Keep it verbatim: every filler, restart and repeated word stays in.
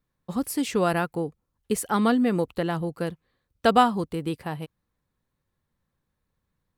بہت سے شعراء کو اس عمل میں مبتلا ہو کر تباہ ہوتے دیکھا ہے ۔